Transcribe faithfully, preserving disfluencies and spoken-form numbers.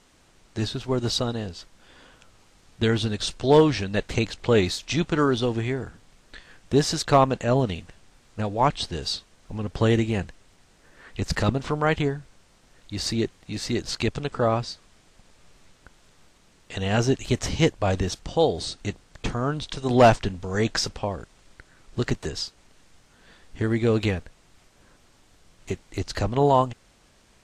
This is where the sun is. There's an explosion that takes place. Jupiter is over here. This is Comet Elenin. Now watch this. I'm going to play it again. It's coming from right here. You see it, you see it skipping across. And as it gets hit by this pulse, it turns to the left and breaks apart. Look at this. Here we go again. It, it's coming along.